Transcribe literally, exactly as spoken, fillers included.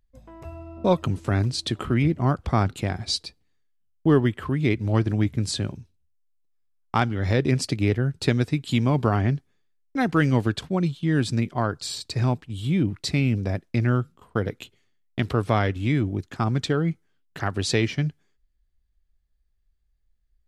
Welcome, friends, to Create Art Podcast, where we create more than we consume. I'm your head instigator, Timothy Kimo O'Brien, and I bring over twenty years in the arts to help you tame that inner critic and provide you with commentary, conversation,